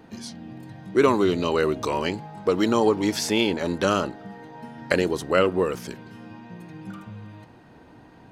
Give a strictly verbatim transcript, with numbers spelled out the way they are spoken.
We don't really know where we're going, but we know what we've seen and done, and it was well worth it.